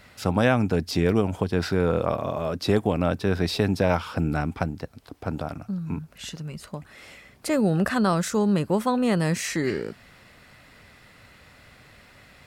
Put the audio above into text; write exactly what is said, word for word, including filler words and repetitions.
什么样的结论或者是呃结果呢？这是现在很难判断判断了。嗯，是的，没错。这个我们看到说，美国方面呢是